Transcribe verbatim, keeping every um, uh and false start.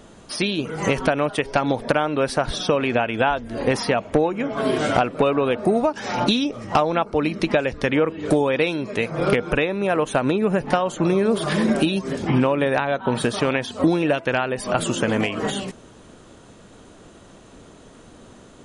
Sí, esta noche está mostrando esa solidaridad, ese apoyo al pueblo de Cuba y a una política al exterior coherente que premia a los amigos de Estados Unidos y no le haga concesiones unilaterales a sus enemigos.